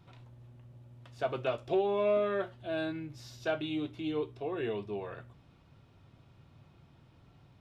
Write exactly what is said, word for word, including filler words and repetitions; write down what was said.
Saboteur and Saboteur.